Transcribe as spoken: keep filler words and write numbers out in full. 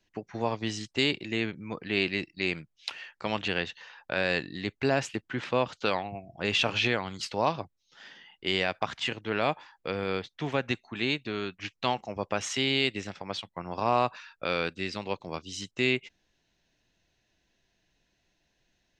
pour pouvoir visiter les, mo- les, les, les- comment dirais-je, euh, les places les plus fortes en- et chargées en histoire. Et à partir de là, euh, tout va découler de, du temps qu'on va passer, des informations qu'on aura, euh, des endroits qu'on va visiter.